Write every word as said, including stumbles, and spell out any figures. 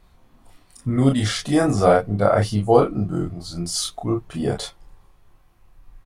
Nur die Stirnseiten der Archivoltenbögen sind skulptiert.